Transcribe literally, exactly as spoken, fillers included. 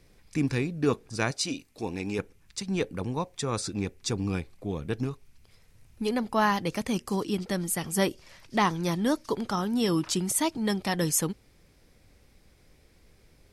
tìm thấy được giá trị của nghề nghiệp, trách nhiệm đóng góp cho sự nghiệp trồng người của đất nước. Những năm qua, để các thầy cô yên tâm giảng dạy, Đảng, Nhà nước cũng có nhiều chính sách nâng cao đời sống